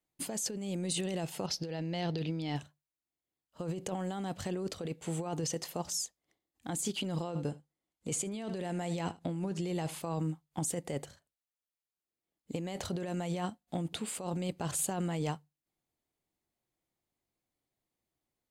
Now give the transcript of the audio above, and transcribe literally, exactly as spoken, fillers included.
façonner et mesurer la force de la mer de lumière, revêtant l'un après l'autre les pouvoirs de cette force, ainsi qu'une robe, les seigneurs de la Maya ont modelé la forme en cet être. Les maîtres de la Maya ont tout formé par sa Maya.